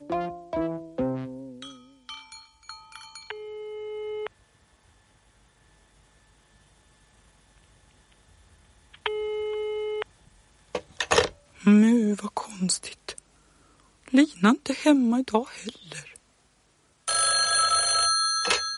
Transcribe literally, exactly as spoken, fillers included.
Nu, vad konstigt. Lina inte hemma idag heller.